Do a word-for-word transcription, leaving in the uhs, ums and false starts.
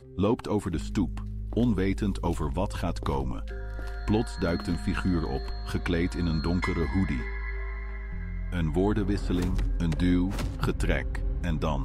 loopt over de stoep, onwetend over wat gaat komen. Plots duikt een figuur op, gekleed in een donkere hoodie. Een woordenwisseling, een duw, getrek en dan...